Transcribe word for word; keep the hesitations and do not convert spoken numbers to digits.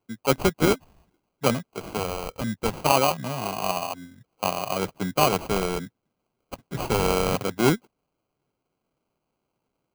el coche que, bueno, pues eh, empezara, ¿no?, a, a, a despuntar ese, ese Red Bull.